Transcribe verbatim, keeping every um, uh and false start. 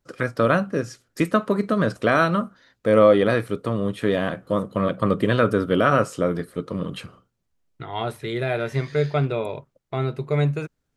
restaurantes, sí está un poquito mezclada, ¿no? Pero yo las disfruto mucho ya, con- con la- cuando tienes las desveladas, las disfruto mucho. No, sí, la verdad, siempre cuando, cuando tú comentas